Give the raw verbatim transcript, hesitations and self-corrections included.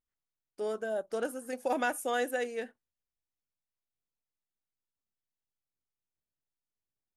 Toda, todas as informações aí.